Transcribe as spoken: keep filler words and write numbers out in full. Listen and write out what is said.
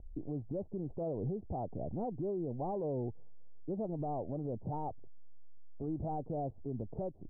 was just getting started with his podcast. Now Gillian Wallo, you're talking about one of the top three podcasts in the country.